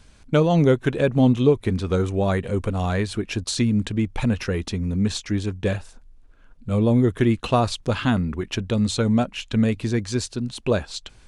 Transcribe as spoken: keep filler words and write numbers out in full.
No longer could Edmond look into those wide open eyes which had seemed to be penetrating the mysteries of death. No longer could he clasp the hand which had done so much to make his existence blessed.